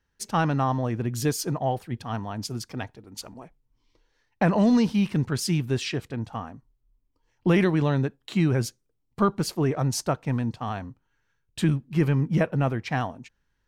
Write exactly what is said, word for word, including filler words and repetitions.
time anomaly that exists in all three timelines that is connected in some way. And only he can perceive this shift in time. Later, we learn that Q has purposefully unstuck him in time to give him yet another challenge.